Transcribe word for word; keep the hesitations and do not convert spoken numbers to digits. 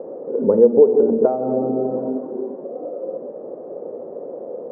menyebut tentang